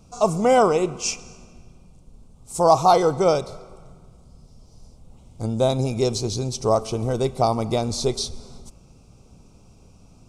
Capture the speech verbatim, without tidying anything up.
of marriage for a higher good. And then he gives his instruction. Here they come again, six